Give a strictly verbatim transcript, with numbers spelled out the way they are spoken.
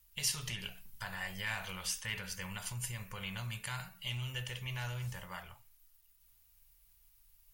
Es útil para hallar los ceros de una función polinómica en un determinado intervalo.